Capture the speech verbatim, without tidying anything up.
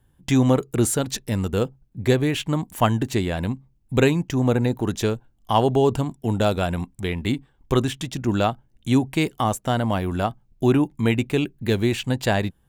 Tumour research എന്നത് ഗവേഷണം fund ചെയ്യാനും ബ്രെയിൻ ട്യൂമറിനെക്കുറിച്ച് അവബോധം ഉണ്ടാകാനും വേണ്ടി പ്രതിഷ്ഠിച്ചിട്ടുള്ള യുകെ ആസ്ഥാനമായുള്ള ഒരു മെഡിക്കൽ ഗവേഷണ ചാരിറ്റിയാണ്.